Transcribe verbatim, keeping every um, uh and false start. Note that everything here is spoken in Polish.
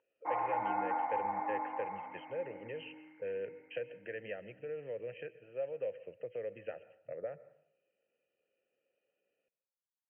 egzaminy ekstern, eksternistyczne również y, przed gremiami, które wywodzą się z zawodowców. To, co robi Z A S, prawda?